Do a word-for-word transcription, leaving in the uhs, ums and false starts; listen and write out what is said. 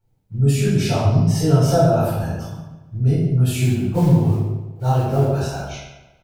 Monsieur de Charny s'élança vers la fenêtre, mais Monsieur de Pomereux l'arrêta au passage.